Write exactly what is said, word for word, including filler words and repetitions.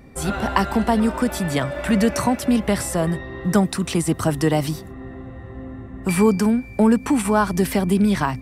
Zip accompagne au quotidien plus de trente mille personnes dans toutes les épreuves de la vie. Vos dons ont le pouvoir de faire des miracles.